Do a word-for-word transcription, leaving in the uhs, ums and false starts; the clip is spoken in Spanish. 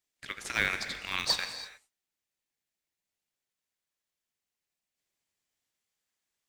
Creo que esta la ganas tú, no lo sé.